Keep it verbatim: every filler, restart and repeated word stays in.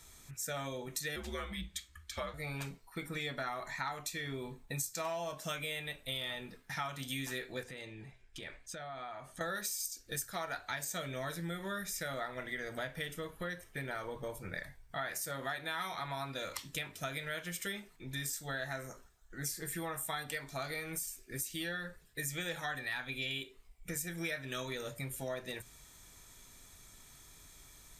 So today we're going to be talking quickly about how to install a plugin and how to use it within GIMP. So uh, first, it's called I S O Noise Remover. So I'm going to go to the web page real quick, then uh, we'll go from there. Alright, so right now I'm on the GIMP plugin registry. This is where it has, this, if you want to find GIMP plugins, it's here. It's really hard to navigate, specifically you have to know what you're looking for. Then